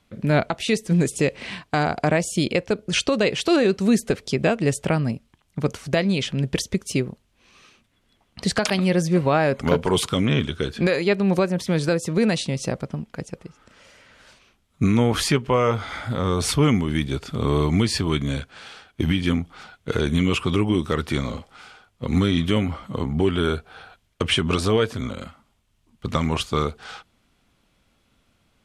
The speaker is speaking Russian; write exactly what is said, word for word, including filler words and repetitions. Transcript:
общественности России. Это что дает, что дают выставки, да, для страны вот в дальнейшем, на перспективу? То есть как они развивают? Вопрос как... ко мне или Кате? Да, я думаю, Владимир Семенович, давайте вы начнете, а потом Катя ответит. Ну, все по-своему видят. Мы сегодня видим немножко другую картину. Мы идем более общеобразовательную, потому что